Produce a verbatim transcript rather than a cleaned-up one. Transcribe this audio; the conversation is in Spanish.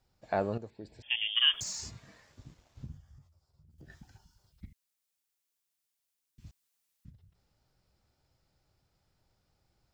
¿A dónde fuiste?